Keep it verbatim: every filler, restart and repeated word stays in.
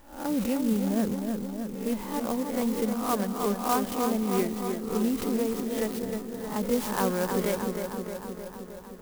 How do we know? We've had all things in common for far too many years. We need to raise the stress at this hour of the day.